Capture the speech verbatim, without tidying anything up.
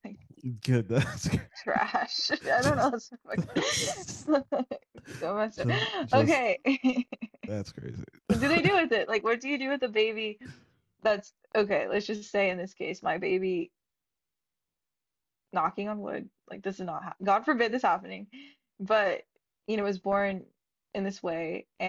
Like, good. That's good. Trash. I don't know. So much. So just, okay. That's crazy. What do they do with it? Like, what do you do with a baby? That's okay. Let's just say in this case, my baby, knocking on wood, like this is not, ha- God forbid this happening, but you know, was born in this way,